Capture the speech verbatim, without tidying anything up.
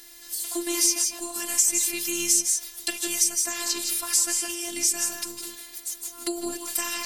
Comece agora a ser feliz, para que essa tarde te faça realizado. Boa tarde.